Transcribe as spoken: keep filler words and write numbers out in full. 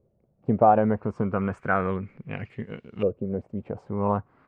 tím pádem jako jsem tam nestrávil nějak velké množství času, ale